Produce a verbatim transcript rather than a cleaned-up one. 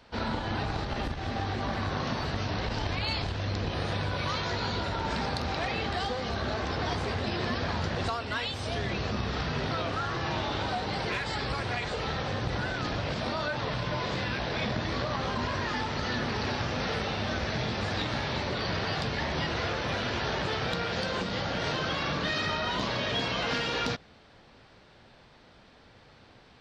It's on ninth Street.